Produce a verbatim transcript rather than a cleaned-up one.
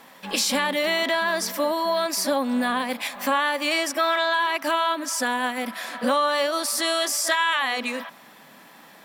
You shattered us for one sole night. Five years gone like homicide, loyal suicide. You